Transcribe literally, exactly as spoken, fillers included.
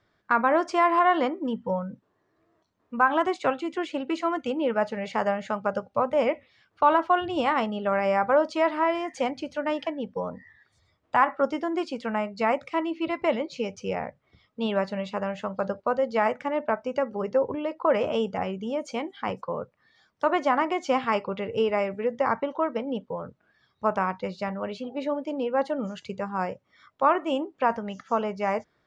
আবারও চেয়ার হারালেন নিপুণ। বাংলাদেশ চলচ্চিত্র শিল্পী সমিতির নির্বাচনের সাধারণ সম্পাদক পদের ফলাফল নিয়ে আইনি লড়াইয়ে আবারও চেয়ার হারিয়েছেন চিত্রনায়িকা নিপুণ। তার প্রতিদ্বন্দ্বী চিত্রনায়ক জায়েদ খানই ফিরে পেলেন সে চেয়ার। নির্বাচনের সাধারণ সম্পাদক পদে জায়েদ খানের প্রাপ্তিতা বৈধ উল্লেখ করে এই রায় দিয়েছেন হাইকোর্ট। তবে জানা গেছে হাইকোর্টের এই রায়ের বিরুদ্ধে আপিল করবেন নিপুণ। গত আঠাশ জানুয়ারি শিল্পী সমিতির নির্বাচন অনুষ্ঠিত হয়। পরদিন প্রাথমিক ফলে জায়েদ